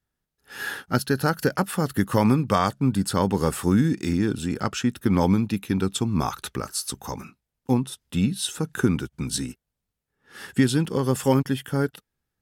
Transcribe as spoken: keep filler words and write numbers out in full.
Als der Tag der Abfahrt gekommen, baten die Zauberer früh, ehe sie Abschied genommen, die Kinder zum Marktplatz zu kommen. Und dies verkündeten sie: »Wir sind eurer Freundlichkeit